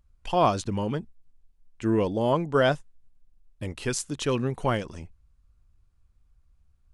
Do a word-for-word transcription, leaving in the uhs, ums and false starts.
paused a moment, drew a long breath, and kissed the children quietly.